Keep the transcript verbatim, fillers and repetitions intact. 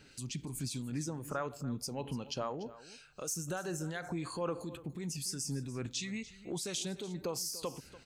звучи професионализъм в работата ни от самото начало, създаде за някои хора, които по принцип са си недоверчиви, усещането ми то сто